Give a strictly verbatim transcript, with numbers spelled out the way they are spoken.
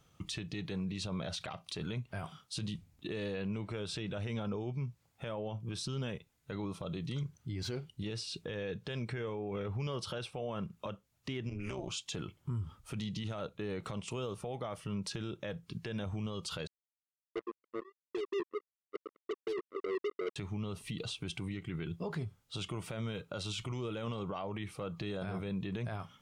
til det, den ligesom er skabt til, ikke? Ja. Så de, øh, nu kan jeg se, der hænger en åben herover ved siden af. Jeg går ud fra, det er din. Yes, sir. Yes. Øh, den kører jo et hundrede og tres foran, og det er den låst til. Mm. Fordi de har øh, konstrueret forgaflen til, at den er et hundrede og tres til et hundrede og firs, hvis du virkelig vil. Okay. Så skal du fandme, altså så skal du ud og lave noget rowdy, for at det er ja. nødvendigt, ikke? Ja.